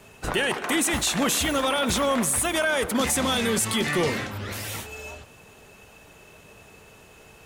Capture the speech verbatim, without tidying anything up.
Пять тысяч мужчина в оранжевом забирает максимальную скидку.